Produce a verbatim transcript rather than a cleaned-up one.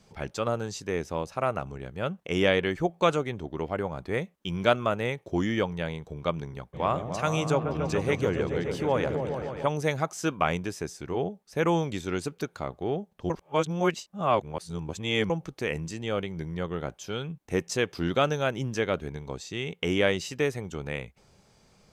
발전하는 시대에서 살아남으려면 에이아이를 효과적인 도구로 활용하되 인간만의 고유 역량인 공감 능력과 창의적 문제 해결력을 키워야 합니다. 평생 학습 마인드셋으로 새로운 기술을 습득하고 프롬프트 엔지니어링 능력을 갖춘 대체 불가능한 인재가 되는 것이 에이아이 시대 생존에